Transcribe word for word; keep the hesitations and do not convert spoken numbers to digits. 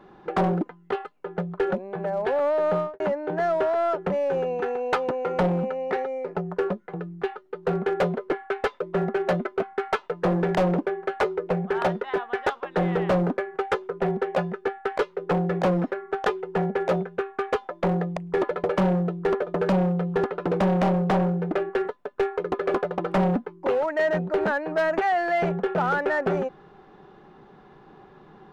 என்னவோ என்னவோ கூட இருக்கும் நண்பர்களை காணதி